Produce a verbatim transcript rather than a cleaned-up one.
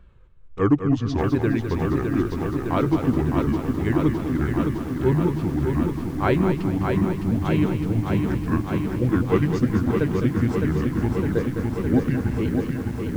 தடுப்பூசி சான்றிதழை அறுபத்தி ஒன்பது எழுபத்தி ஏழு தொண்ணூற்றி ஒன்று ஐநூற்று ஐநூற்று ஐநூற்று உங்கள் பதிவு செய்யப்பட்ட